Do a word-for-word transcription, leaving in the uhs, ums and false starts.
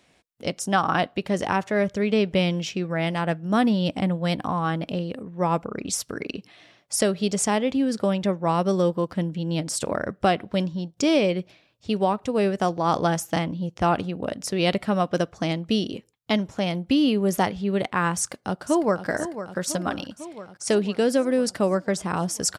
it's not, because after a three-day binge, he ran out of money and went on a robbery spree. So he decided he was going to rob a local convenience store, but when he did, he walked away with a lot less than he thought he would. So he had to come up with a plan B. And plan B was that he would ask a coworker, a coworker for some money. Coworker, so he goes over to his coworker's house. His